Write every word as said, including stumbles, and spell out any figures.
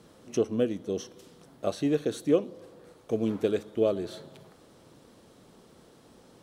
Muchos méritos, así de gestión como intelectuales.